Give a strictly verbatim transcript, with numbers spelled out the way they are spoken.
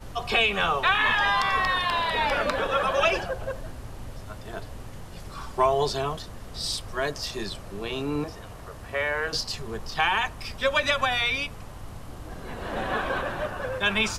Volcano. Hey! Wait! He's not dead. He crawls out, spreads his wings, and prepares to attack. Yeah, wait, yeah, wait. Then he